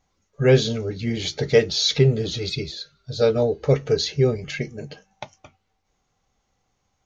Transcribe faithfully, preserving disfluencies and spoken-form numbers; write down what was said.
Resin was used against skin diseases as an all-purpose healing treatment.